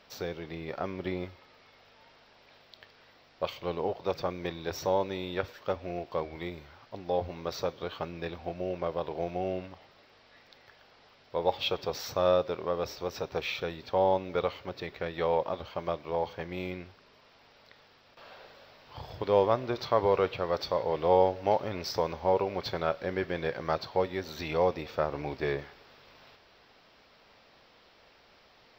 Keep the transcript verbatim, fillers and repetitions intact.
يسر لي أمري واحلل عقدة من لساني يفقه قولي اللهم سرخ عني الهموم والغموم ووحشة الصدر ووسوسة الشیطان برحمتك یا ارحم الراحمین. خداوند تبارک و تعالی ما انسانها رو متنعم به نعمتهای زیادی فرموده.